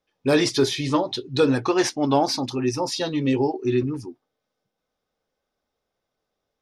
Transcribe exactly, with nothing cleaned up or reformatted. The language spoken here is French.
La liste suivante donne la correspondance entre les anciens numéros et les nouveaux.